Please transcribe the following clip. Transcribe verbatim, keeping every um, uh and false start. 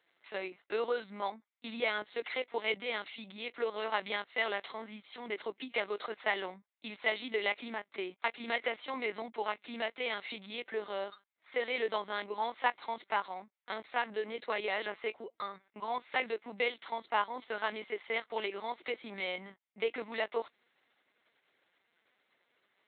feuilles. Heureusement, il y a un secret pour aider un figuier pleureur à bien faire la transition des tropiques à votre salon. Il s'agit de l'acclimater. Acclimatation maison. Pour acclimater un figuier pleureur, serrez-le dans un grand sac transparent. Un sac de nettoyage à sec ou un grand sac de poubelle transparent sera nécessaire pour les grands spécimens. Dès que vous l'apportez